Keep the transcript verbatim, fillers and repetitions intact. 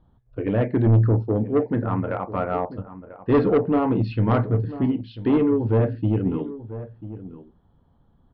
Vergelijk de microfoon ook met andere apparaten. Deze opname is gemaakt met de Philips P nul vijf vier nul.